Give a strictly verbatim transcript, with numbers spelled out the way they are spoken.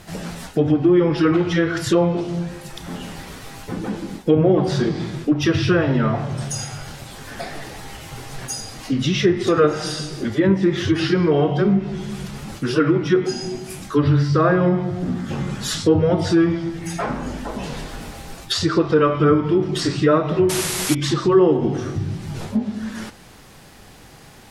powodują, że ludzie chcą pomocy, ucieszenia. I dzisiaj coraz więcej słyszymy o tym, że ludzie korzystają z pomocy psychoterapeutów, psychiatrów i psychologów.